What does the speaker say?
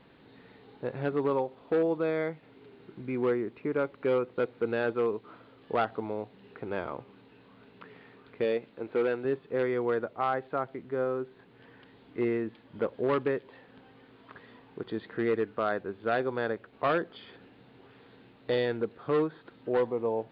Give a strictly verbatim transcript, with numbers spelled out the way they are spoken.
It has a little hole there. It'll be where your tear duct goes. That's the nasolacrimal canal. Okay, and so then this area where the eye socket goes is the orbit, which is created by the zygomatic arch and the post-orbital